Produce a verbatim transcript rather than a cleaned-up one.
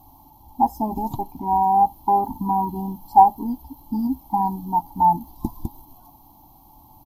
La serie fue creada por Maureen Chadwick y Ann McManus.